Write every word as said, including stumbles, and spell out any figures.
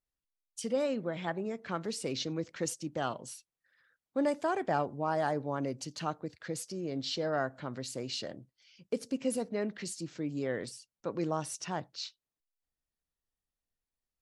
Today, we're having a conversation with Christy Belz. When I thought about why I wanted to talk with Christy and share our conversation, it's because I've known Christy for years, but we lost touch.